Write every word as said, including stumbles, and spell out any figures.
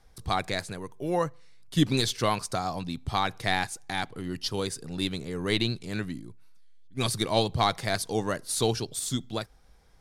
Podcast Network, or Keeping It Strong Style on the podcast app of your choice and leaving a rating and review. You can also get all the podcasts over at Social Suplex.